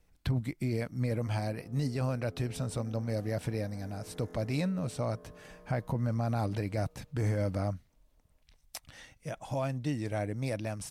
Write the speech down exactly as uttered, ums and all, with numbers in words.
tog med de här niohundratusen som de övriga föreningarna stoppade in och sa att här kommer man aldrig att behöva ha en dyrare medlems